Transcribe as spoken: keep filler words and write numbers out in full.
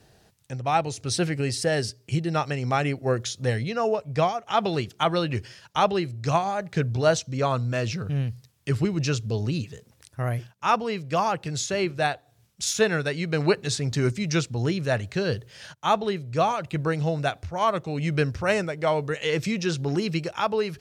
And the Bible specifically says he did not many mighty works there. You know what? God, I believe, I really do. I believe God could bless beyond measure mm. if we would just believe it. All right. I believe God can save that sinner that you've been witnessing to if you just believe that he could. I believe God could bring home that prodigal you've been praying that God would bring, if you just believe he could. I believe